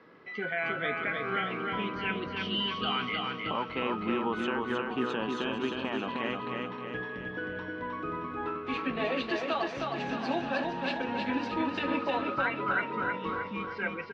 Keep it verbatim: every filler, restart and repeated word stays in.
to have pepperoni pizza with cheese on it. Okay, we will serve your pizza as soon as we can, okay? Ich bin der echte Star. Ich bin so fett, ich bin das günstigste Rekord. Pizza with